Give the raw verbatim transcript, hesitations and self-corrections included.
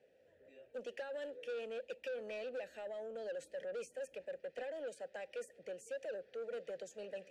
indicaban que en, que en él viajaba uno de los terroristas que perpetraron los ataques del siete de octubre de dos mil veinte.